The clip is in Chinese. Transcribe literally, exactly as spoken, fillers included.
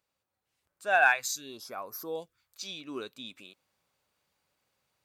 再来是小说记录的地平。